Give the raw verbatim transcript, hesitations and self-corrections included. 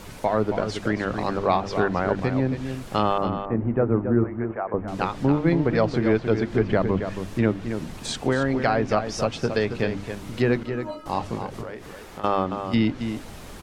far the best screener on the roster, in my opinion. Um, and he does a really good job of not moving, but he also does a good job of, you know, squaring guys up such that they can get a get a off of it, right? Um, he, he